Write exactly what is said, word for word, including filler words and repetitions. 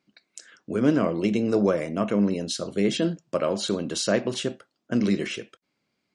Women are leading the way not only in salvation, but also in discipleship and leadership.